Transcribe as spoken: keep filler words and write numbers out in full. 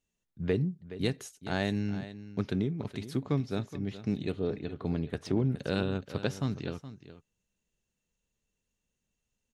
Wenn jetzt ein Unternehmen auf dich zukommt, sagt, sie möchten ihre, ihre Kommunikation äh, verbessern, ihre